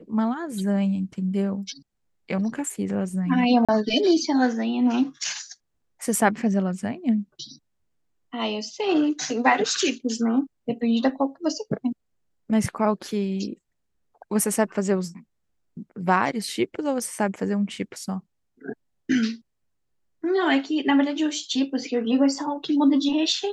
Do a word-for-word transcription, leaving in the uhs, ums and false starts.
uma lasanha, entendeu? Eu nunca fiz lasanha. Ai, é uma delícia a lasanha, né? Você sabe fazer lasanha? Ah, eu sei. Tem vários tipos, né? Depende da qual que você quer. Mas qual que... Você sabe fazer os vários tipos ou você sabe fazer um tipo só? Não, é que, na verdade, os tipos que eu digo é só o que muda de recheio,